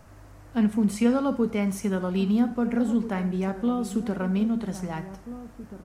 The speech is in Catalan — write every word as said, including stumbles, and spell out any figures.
En funció de la potència de la línia pot resultar inviable el soterrament o trasllat.